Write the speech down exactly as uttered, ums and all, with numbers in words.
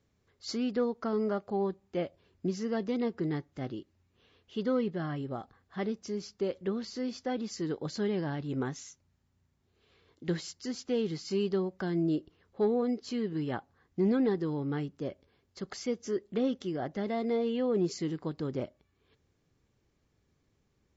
水道管が凍って水が出なくなったり、ひどい場合は破裂して漏水したりする恐れがあります。露出している水道管に保温チューブや布などを巻いて直接冷気が当たらないようにすることで、